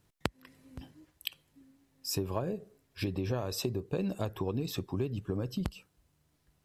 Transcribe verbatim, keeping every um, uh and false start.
C'est vrai, j'ai déjà assez de peine à tourner ce poulet diplomatique.